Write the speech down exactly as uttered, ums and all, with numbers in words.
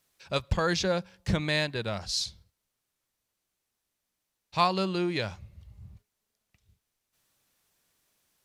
of Persia commanded us. Hallelujah.